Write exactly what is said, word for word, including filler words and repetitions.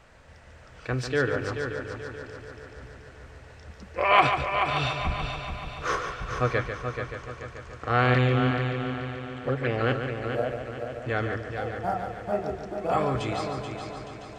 Kind of scared right now. Okay, okay, okay, okay, okay. I'm working on it. Yeah, I'm here. Oh, jeez.